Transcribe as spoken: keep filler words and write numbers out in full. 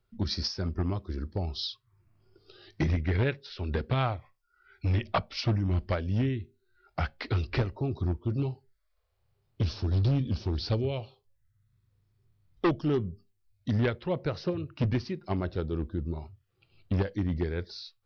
aussi simplement que je le pense. Éric Guérette, son départ, n'est absolument pas lié à un quelconque recrutement. Il faut le dire, il faut le savoir. Au club, il y a trois personnes qui décident en matière de recrutement. Il y a Éric Guérette,